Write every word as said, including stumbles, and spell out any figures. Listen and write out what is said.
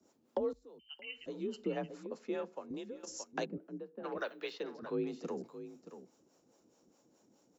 Also, I used to have a fear for needles. I can understand what a patient is going through.